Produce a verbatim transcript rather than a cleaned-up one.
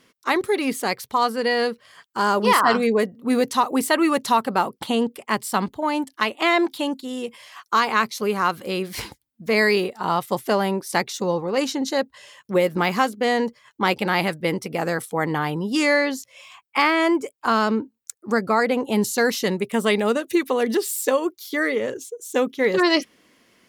I'm pretty sex positive. Uh, we yeah. said we would we would talk. We said we would talk about kink at some point. I am kinky. I actually have a very uh, fulfilling sexual relationship with my husband. Mike and I have been together for nine years. And um, regarding insertion, because I know that people are just so curious, so curious.